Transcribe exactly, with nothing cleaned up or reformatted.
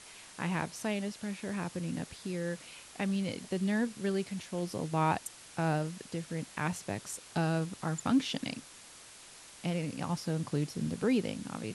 I have sinus pressure happening up here. I mean, it, the nerve really controls a lot of different aspects of our functioning. And it also includes in the breathing, obviously.